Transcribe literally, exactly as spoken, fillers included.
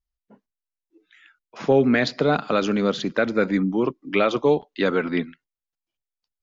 Fou mestre a les universitats d'Edimburg, Glasgow i Aberdeen.